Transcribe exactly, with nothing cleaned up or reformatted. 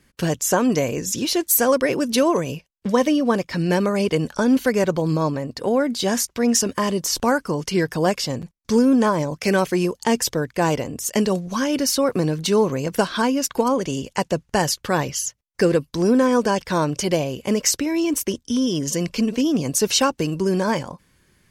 But some days you should celebrate with jewelry. Whether you want to commemorate an unforgettable moment or just bring some added sparkle to your collection, Blue Nile can offer you expert guidance and a wide assortment of jewelry of the highest quality at the best price. Go to Blue Nile dot com today and experience the ease and convenience of shopping Blue Nile.